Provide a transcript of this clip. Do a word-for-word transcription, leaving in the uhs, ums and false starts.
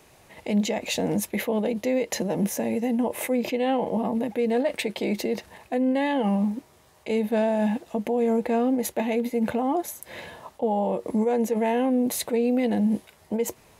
injections before they do it to them, so they're not freaking out while they're being electrocuted. And now, if uh, a boy or a girl misbehaves in class or runs around screaming and mis